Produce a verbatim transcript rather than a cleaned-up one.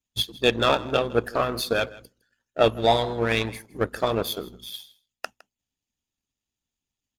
did not know the concept of long-range reconnaissance.